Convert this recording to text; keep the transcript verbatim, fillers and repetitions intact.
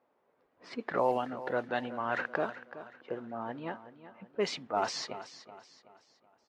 Si trovano tra Danimarca, Germania e Paesi Bassi.